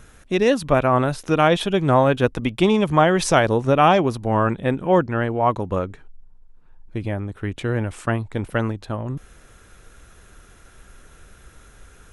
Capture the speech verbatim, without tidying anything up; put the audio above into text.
It is but honest that I should acknowledge at the beginning of my recital that I was born an ordinary wogglebug, began the creature in a frank and friendly tone.